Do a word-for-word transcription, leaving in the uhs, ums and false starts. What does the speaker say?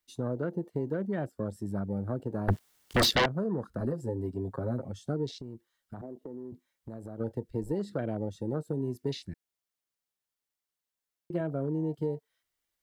پیشنهادات تعدادی از فارسی زبان‌ها که در کشورهای مختلف زندگی می‌کنند آشنا بشیم و همچنین نظرات پزشک و روانشناس رو نیز بشنویم. و اون اینه که